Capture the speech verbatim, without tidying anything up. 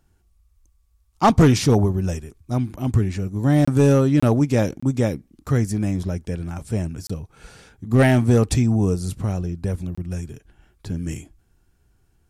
I'm pretty sure we're related. I'm I'm pretty sure Granville. You know, we got we got crazy names like that in our family. So Granville T. Woods is probably definitely related to me.